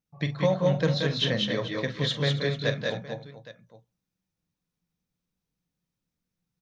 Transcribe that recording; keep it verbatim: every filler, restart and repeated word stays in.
Appiccò un terzo incendio, che fu spento in tempo.